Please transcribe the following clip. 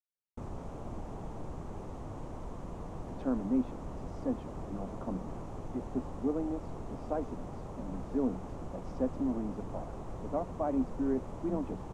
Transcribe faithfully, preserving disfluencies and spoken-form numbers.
Determination is essential in overcoming them. It's this willingness, decisiveness, and resilience that sets Marines apart. With our fighting spirit, we don't just